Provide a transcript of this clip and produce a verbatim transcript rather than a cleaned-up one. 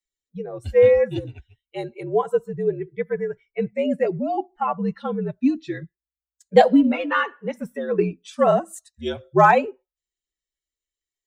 you know, says and, and, and wants us to do, and different things, and things that will probably come in the future that we may not necessarily trust, yeah. right?